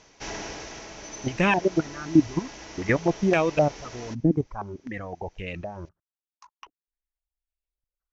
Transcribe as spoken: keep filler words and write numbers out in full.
Ithaa rĩmwe na nuthu nĩrĩo mũbira ũthakagwo ndagĩka mĩrongo kenda.